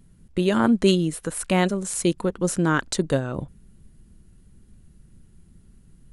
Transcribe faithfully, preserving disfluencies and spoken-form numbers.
Beyond these, the scandalous secret was not to go.